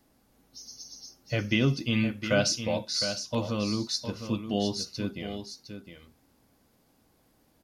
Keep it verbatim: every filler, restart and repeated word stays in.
A built-in press box overlooks the football stadium.